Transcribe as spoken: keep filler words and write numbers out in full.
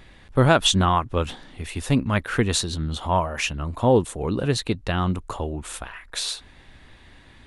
Perhaps not, but if you think my criticisms harsh and uncalled for, let us get down to cold facts.